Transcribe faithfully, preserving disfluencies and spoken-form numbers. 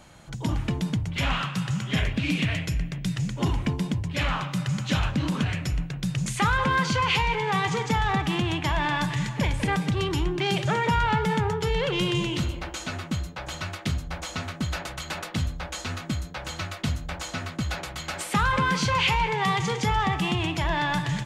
क्या लड़की है, क्या जादू है। सारा शहर आज जागेगा, मैं सबकी नींदें उड़ा लूंगी। सारा शहर आज जागेगा।